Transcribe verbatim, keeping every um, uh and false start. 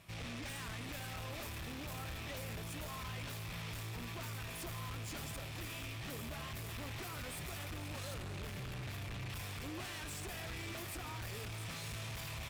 Stereotypes